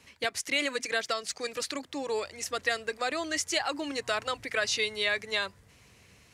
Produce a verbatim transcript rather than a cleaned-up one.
и обстреливать гражданскую инфраструктуру, несмотря на договоренности о гуманитарном прекращении огня.